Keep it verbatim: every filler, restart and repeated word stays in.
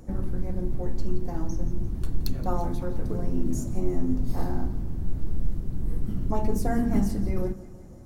We were forgiven fourteen thousand dollars worth of liens, and uh, my concern has to do with